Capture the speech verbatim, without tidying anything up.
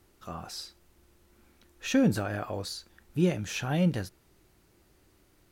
Gras. Schön sah er aus, wie er im Schein der